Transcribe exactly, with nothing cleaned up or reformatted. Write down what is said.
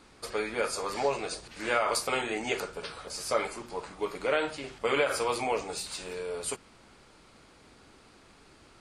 Появляется возможность для восстановления некоторых социальных выплат, льгот и гарантий. Появляется возможность